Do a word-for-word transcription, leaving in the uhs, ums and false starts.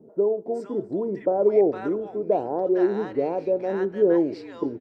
contribuem para o aumento da área irrigada na região.